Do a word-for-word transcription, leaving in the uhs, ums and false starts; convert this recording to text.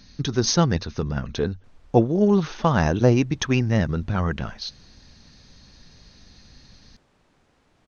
to the summit of the mountain, a wall of fire lay between them and paradise.